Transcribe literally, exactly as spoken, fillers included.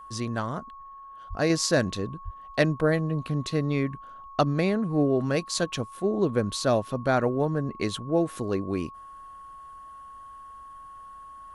is he not?" I assented, and Brandon continued, "A man who will make such a fool of himself about a woman is woefully weak."